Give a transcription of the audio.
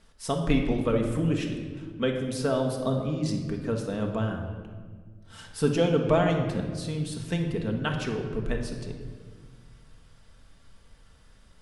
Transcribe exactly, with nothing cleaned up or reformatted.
Some people very foolishly make themselves uneasy because they are bound. Sir Jonah Barrington seems to think it a natural propensity.